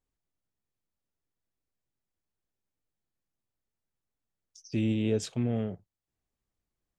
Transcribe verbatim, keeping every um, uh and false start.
Sí, es como,